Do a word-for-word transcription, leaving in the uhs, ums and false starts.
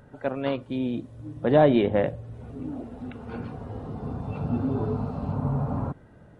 करने की वजह ये है